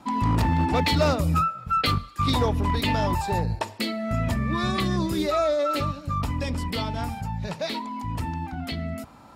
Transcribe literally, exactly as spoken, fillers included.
Much love, Kino from Big Mountain. Woo, yeah. Thanks, brother.